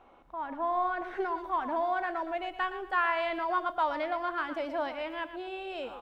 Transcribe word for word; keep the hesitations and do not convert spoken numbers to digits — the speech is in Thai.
ขอโทษน้องขอโทษนะน้องไม่ได้ตั้งใจน้องวางกระเป๋าไว้ในโรงอาหารเฉยๆเองอะพี่